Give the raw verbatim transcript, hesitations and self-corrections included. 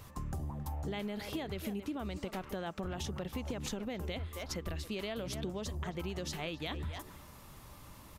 La energía definitivamente captada por la superficie absorbente se transfiere a los tubos adheridos a ella